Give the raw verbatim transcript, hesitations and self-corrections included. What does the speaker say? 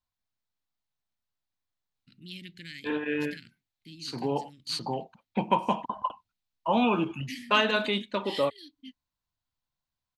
見えるくらい来たっていう、えー、すごすご青森っていっかいだけ行ったことある。